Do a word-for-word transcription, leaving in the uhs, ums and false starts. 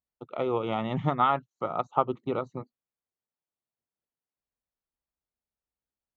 أيوه، يعني أنا عارف أصحابي كتير أصلًا